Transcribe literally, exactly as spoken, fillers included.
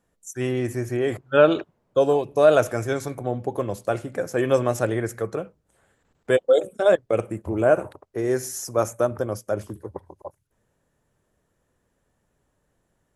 Sí, sí, sí. En general, todo, todas las canciones son como un poco nostálgicas. Hay unas más alegres que otras. Pero esta en particular es bastante nostálgico.